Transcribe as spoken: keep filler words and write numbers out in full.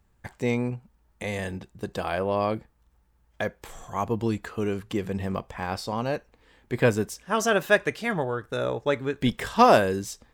acting and the dialogue, I probably could have given him a pass on it because it's... How does that affect the camera work though? Like with... Because